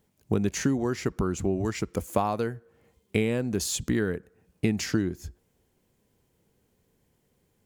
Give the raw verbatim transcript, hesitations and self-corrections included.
when the true worshipers will worship the Father and the Spirit in truth.